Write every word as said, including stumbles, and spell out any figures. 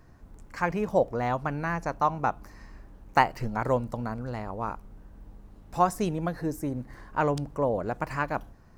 ครั้งที่หกแล้วมันน่าจะต้องแบบแตะถึงอารมณ์ตรงนั้นแล้วอะเพราะซีนนี้มันคือซีนอารมณ์โกรธและปะทะกับ